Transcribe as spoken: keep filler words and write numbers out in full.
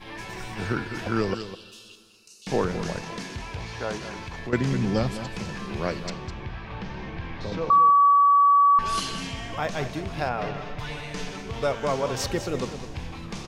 Really pouring like guys quitting left and right. So I, I do have that. Well, I want to skip into the